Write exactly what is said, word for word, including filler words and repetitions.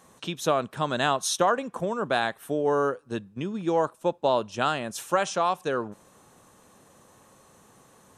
keeps on coming out. Starting cornerback for the New York Football Giants, fresh off their